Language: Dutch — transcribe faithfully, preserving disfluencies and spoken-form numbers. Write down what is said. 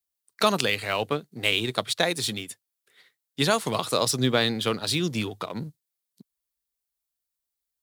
Kan het leger helpen? Nee, de capaciteit is er niet. Je zou verwachten, als het nu bij een, zo'n asieldeal kan,